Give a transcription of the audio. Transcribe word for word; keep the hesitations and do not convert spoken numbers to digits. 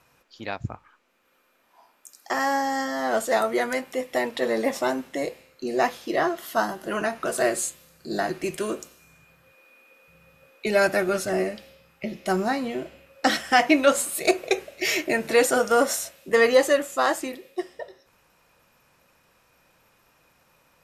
Jirafa. Ah, o sea, obviamente está entre el elefante y la jirafa, pero una cosa es la altitud y la otra cosa es el tamaño. Ay, no sé. Entre esos dos debería ser fácil.